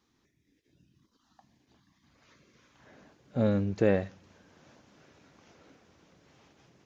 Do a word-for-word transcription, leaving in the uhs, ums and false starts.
嗯，对。